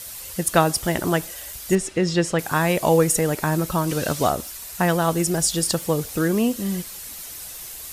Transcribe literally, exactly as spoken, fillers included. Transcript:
It's God's plan. I'm like, this is just like, I always say, like, I'm a conduit of love. I allow these messages to flow through me. Mm.